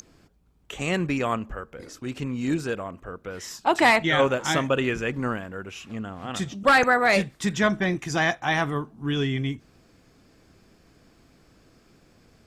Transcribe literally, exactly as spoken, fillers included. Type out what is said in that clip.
can be on purpose. We can use it on purpose. Okay. To show yeah, that somebody I, is ignorant or to, you know, I don't to, know. Right, right, right. To, to jump in, because I, I have a really unique